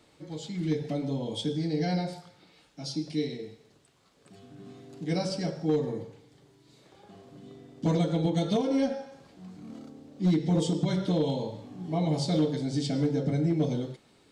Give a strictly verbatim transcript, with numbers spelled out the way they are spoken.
Es posible cuando se tiene ganas, así que gracias por, por la convocatoria y por supuesto vamos a hacer lo que sencillamente aprendimos de lo que